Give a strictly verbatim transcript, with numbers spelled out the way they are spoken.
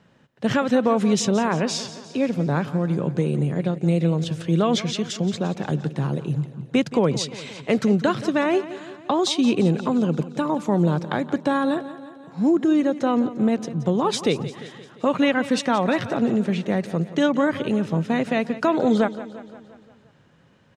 Dan gaan we het hebben over je salaris. Eerder vandaag hoorde je op B N R dat Nederlandse freelancers zich soms laten uitbetalen in bitcoins. En toen dachten wij, als je je in een andere betaalvorm laat uitbetalen, hoe doe je dat dan met belasting? Hoogleraar Fiscaal Recht aan de Universiteit van Tilburg, Inge van Vijfwijken, kan ons daar